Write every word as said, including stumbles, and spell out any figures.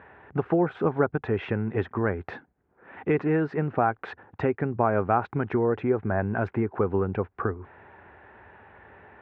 The force of repetition is great. It is, in fact, taken by a vast majority of men as the equivalent of proof.